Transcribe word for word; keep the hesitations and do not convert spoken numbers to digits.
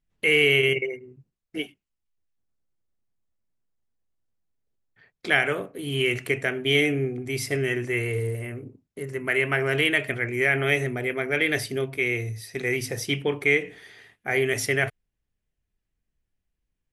Eh, sí, claro, y el que también dicen el de, el de María Magdalena, que en realidad no es de María Magdalena, sino que se le dice así porque hay una escena